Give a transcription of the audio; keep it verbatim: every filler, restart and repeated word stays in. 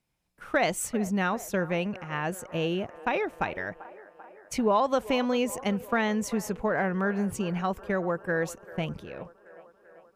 Chris, who's now serving as a firefighter. To all the families and friends who support our emergency and healthcare workers, thank you.